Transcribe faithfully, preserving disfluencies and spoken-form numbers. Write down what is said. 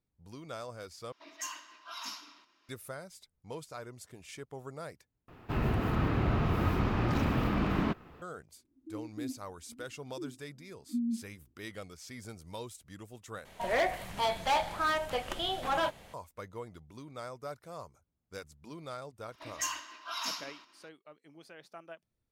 Blue Nile has some fast. Most items can ship overnight. Don't miss our special Mother's Day deals. Save big on the season's most beautiful trend. At that time, the king went up off by going to Blue Nile dot com. That's Blue Nile dot com. Okay, so um, was there a stand-up